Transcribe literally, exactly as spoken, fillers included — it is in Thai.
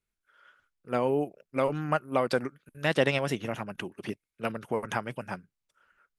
แล้วแล้วมันเราจะรู้แน่ใจได้ไงว่าสิ่งที่เราทำมันถูกหรือผิดแล้วมันควรทำไม่ควรทำ